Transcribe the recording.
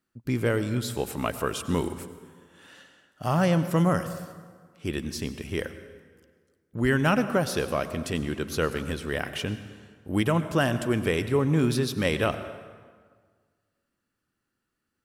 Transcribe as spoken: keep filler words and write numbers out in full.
be very useful for my first move. I am from Earth. He didn't seem to hear. We're not aggressive, I continued, observing his reaction. We don't plan to invade. Your news is made up.